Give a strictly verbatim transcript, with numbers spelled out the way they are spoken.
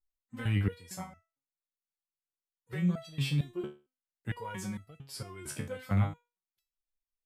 Very gritty sound. Ring modulation input requires an input, so we'll skip that for now.